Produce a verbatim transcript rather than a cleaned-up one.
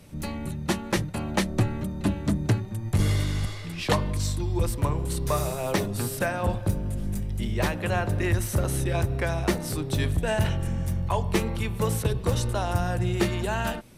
Jogue suas mãos para o céu e agradeça se acaso tiver alguém que você gostaria